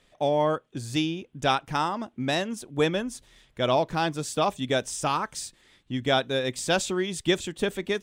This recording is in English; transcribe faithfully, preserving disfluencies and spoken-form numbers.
R Z dot com. Men's, women's, got all kinds of stuff. You got socks. You got the accessories, gift certificates.